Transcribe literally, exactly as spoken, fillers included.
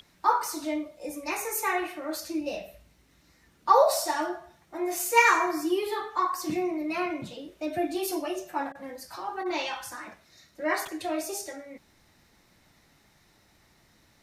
Oxygen is necessary for us to live. Also, when the cells use up oxygen and energy, they produce a waste product known as carbon dioxide. The respiratory system